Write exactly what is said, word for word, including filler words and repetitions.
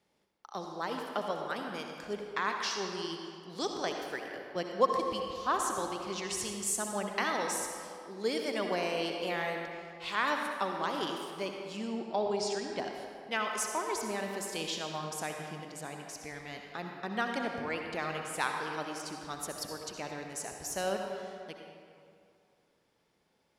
a life of alignment could actually look like for you. Like, what could be possible because you're seeing someone else live in a way and have a life that you always dreamed of. Now, as far as manifestation alongside the human design experiment, I'm, I'm not going to break down exactly how these two concepts work together in this episode. Like,